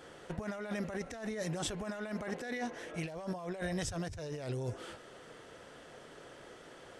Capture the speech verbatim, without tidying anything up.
No se pueden hablar en paritaria, no se pueden hablar en paritaria y la vamos a hablar en esa mesa de diálogo.